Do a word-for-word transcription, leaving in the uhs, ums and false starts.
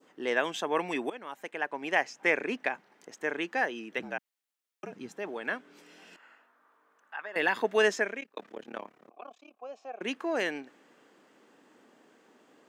le da un sabor muy bueno, hace que la comida esté rica, esté rica y tenga sabor y esté buena. A ver, ¿el ajo puede ser rico? Pues no. Bueno, sí, puede ser rico en...